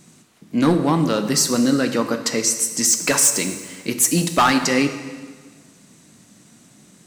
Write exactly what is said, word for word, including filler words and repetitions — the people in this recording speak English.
No wonder this vanilla yogurt tastes disgusting. It's eat by day